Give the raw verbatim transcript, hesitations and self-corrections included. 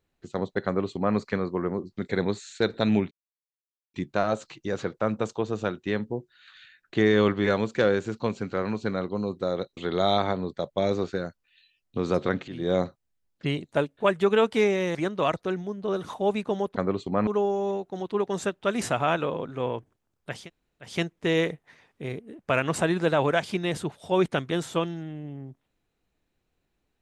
que estamos pecando los humanos, que nos volvemos, queremos ser tan multitask y hacer tantas cosas al tiempo, que olvidamos que a veces concentrarnos en algo nos da, relaja, nos da paz, o sea, nos da tranquilidad. Sí, tal cual. Yo creo que viendo harto el mundo del hobby como tú Pecando los humanos, lo, como tú lo conceptualizas, ¿ah? Lo- lo- la gente, la gente eh, para no salir de la vorágine, sus hobbies también son